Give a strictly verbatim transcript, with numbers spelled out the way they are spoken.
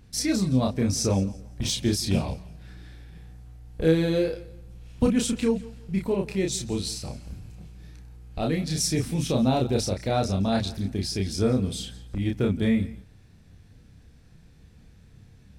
precisam de uma atenção especial. É, por isso que eu me coloquei à disposição. Além de ser funcionário dessa casa há mais de trinta e seis anos e também